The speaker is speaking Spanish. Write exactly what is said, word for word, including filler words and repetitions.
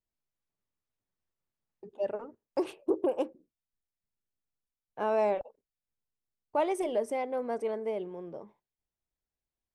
El perro. A ver, ¿cuál es el océano más grande del mundo?